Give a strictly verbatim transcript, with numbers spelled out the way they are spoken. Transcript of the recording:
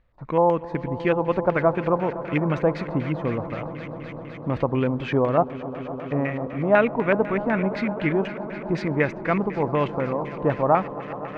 της επιτυχίας, οπότε κατά κάποιο τρόπο ήδη μας τα έχει εξηγήσει όλα αυτά με αυτά που λέμε τόση ώρα. Ε, μία άλλη κουβέντα που έχει ανοίξει κυρίως και συνδυαστικά με το ποδόσφαιρο και αφορά